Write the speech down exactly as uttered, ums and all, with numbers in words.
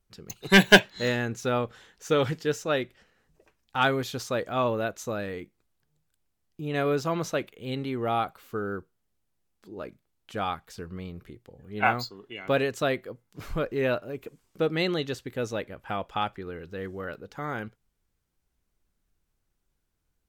to me. And so, so it just like, I was just like, oh, that's like, you know, it was almost like indie rock for like jocks or mean people, you know? Absolutely, yeah. But it's like, yeah, like, but mainly just because like of how popular they were at the time.